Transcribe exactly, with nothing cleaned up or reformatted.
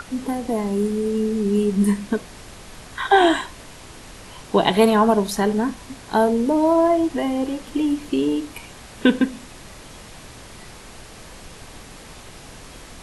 انت بعيد. واغاني عمر وسلمى، الله يبارك لي فيك.